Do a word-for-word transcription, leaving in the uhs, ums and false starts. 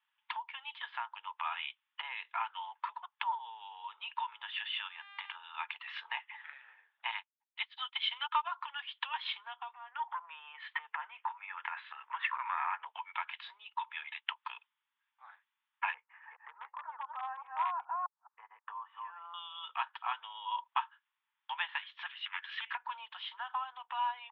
東京にじゅうさんくの場合ってあの区ごとにゴミの収集をやってるわけですね。えー、ですので品川区の人は品川のゴミ捨て場にゴミを出す、もしくは、まあ、あのゴミバケツにゴミを入れとく。はい。はい、で目黒の場合は、えー、とそういうああのあごめんなさい、失礼します。正確に言うと品川の場合